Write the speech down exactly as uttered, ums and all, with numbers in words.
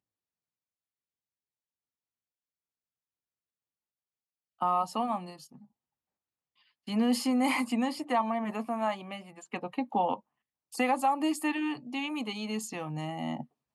ああ、そうなんですね。地主ね、地主ってあんまり目立たないイメージですけど、結構生活安定してるっていう意味でいいですよね。